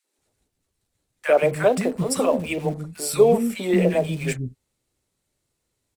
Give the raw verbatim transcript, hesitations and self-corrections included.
Dabei könnte in unserer Umgebung so viel Energie gespart